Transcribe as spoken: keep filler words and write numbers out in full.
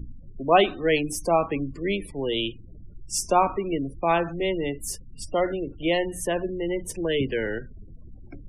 light rain stopping briefly, stopping in five minutes, starting again seven minutes later.